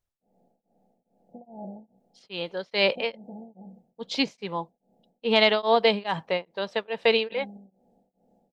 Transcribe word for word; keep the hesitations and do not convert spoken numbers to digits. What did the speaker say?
Claro, Sí, entonces, se eh, contamina. muchísimo. Y generó desgaste. Entonces, preferible Mm.